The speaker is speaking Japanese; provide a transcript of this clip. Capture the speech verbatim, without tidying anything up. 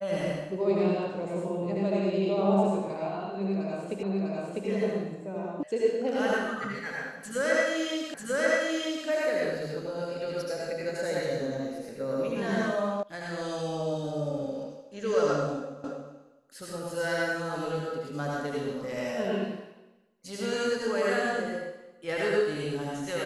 すごいなとか、その、やっぱり色合わせとか、なんか素敵なんか素敵じゃないですか。絶対あ、でもね、なんか図案に図案に書いてあるんですよ。この色を使ってくださいじゃないですけど、みんなあの、あのー色はもうその図案の色って決まってるので、はい、自分でこう選んでやるっていう感じでは